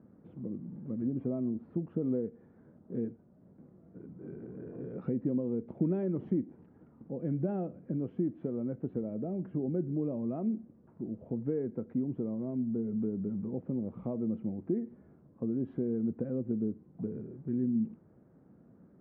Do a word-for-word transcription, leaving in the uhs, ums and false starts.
במילים שלנו סוג של, הייתי אומר, תכונה אנושית, או עמדה אנושית של הנפש של האדם, כשהוא עומד מול העולם, הוא חווה את הקיום של העולם באופן רחב ומשמעותי. חזון איש מתאר את זה במילים